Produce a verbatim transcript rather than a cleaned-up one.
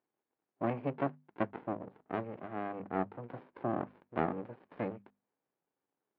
When he got the call on, on uh, from the staff down the street,